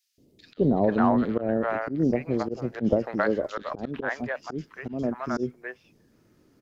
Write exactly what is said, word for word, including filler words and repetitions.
Genau, genau, wenn man über Fliegenwasser zum Beispiel auch auf Kleingärtner spricht, kann man natürlich